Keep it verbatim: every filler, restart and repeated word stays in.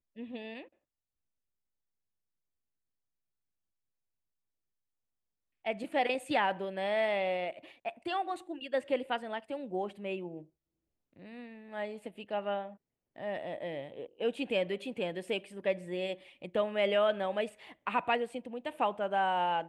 Uhum. É diferenciado, né? É, tem algumas comidas que eles fazem lá que tem um gosto meio. Hum, aí você ficava. É, é, é. Eu te entendo, eu te entendo. Eu sei o que isso quer dizer. Então, melhor não. Mas, rapaz, eu sinto muita falta da,